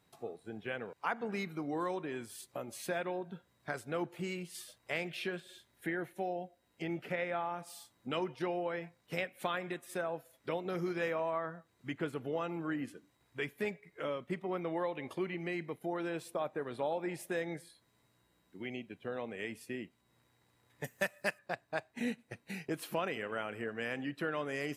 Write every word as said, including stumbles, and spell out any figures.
in general. I believe the world is unsettled, has no peace, anxious, fearful, in chaos, no joy, can't find itself, don't know who they are because of one reason. They think uh, people in the world, including me before this, thought there was all these things. Do we need to turn on the A C? It's funny around here, man. You turn on the A